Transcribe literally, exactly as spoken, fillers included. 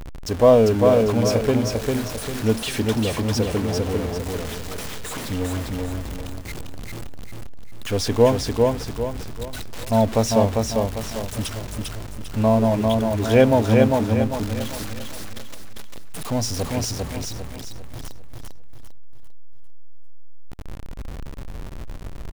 C'est pas, euh, pas euh, comment il s'appelle, il s'appelle, l'autre qui fait l'autre qui fait, comment il s'appelle, il s'appelle, tu vois c'est quoi, c'est quoi, c'est quoi, non pas ça, pas ça, pas ça, non non non non, vraiment vraiment vraiment, comment ça s'appelle, ça s'appelle, ça s'appelle.